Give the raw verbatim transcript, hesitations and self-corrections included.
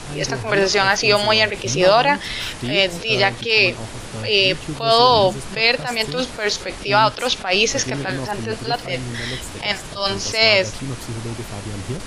esta conversación ha sido muy enriquecedora, eh, ya que eh, puedo ver también tu perspectiva a otros países que tal vez antes la ten. Entonces,